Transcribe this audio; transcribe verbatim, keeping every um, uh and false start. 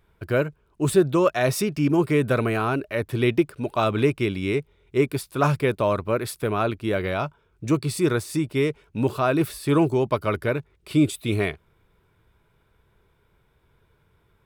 کر اسے دو ایسی ٹیموں کے درمیان ایتھلیٹک مقابلے کے لیے ایک اصطلاح کے طور پر استعمال کیا گیا جو کسی رسی کے مخالف سروں کو پکڑ کر کھینچتی ہیں۔